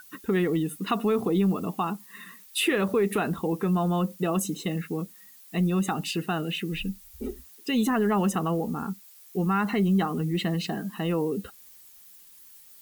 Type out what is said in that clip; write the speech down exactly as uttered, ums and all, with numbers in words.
特别有意思，它不会回应我的话，却会转头跟猫猫聊起天，说哎，你又想吃饭了是不是？这一下就让我想到我妈，我妈她已经养了于闪闪还有